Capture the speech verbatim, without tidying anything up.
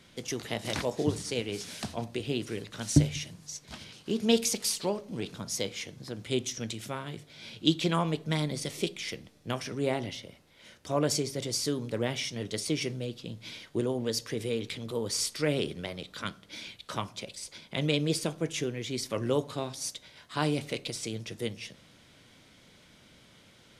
The JUCAV have a whole series of behavioural concessions. It makes extraordinary concessions on page twenty-five. Economic man is a fiction, not a reality. Policies that assume the rational decision-making will always prevail can go astray in many con contexts and may miss opportunities for low-cost, high-efficacy intervention.